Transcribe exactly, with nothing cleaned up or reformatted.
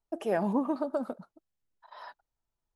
어떡해요.